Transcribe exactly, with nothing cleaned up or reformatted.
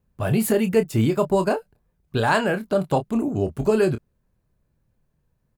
పని సరిగ్గా చెయ్యకపోగా ప్లానర్ తన తప్పును ఒప్పుకోలేదు.